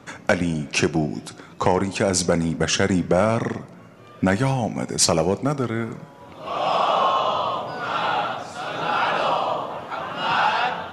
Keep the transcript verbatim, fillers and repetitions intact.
علی که بود کاری که از بنی بشری بر نیامده. صلوات نداره؟